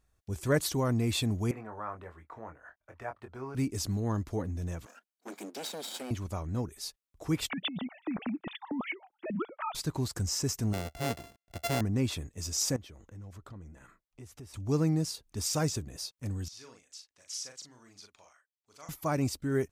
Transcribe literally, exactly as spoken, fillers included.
With threats to our nation waiting around every corner, adaptability is more important than ever. When conditions change without notice, quick strategic thinking is crucial. And with obstacles consistently imposed, determination is essential in overcoming them. It's this willingness, decisiveness, and resilience that sets Marines apart. With our fighting spirit,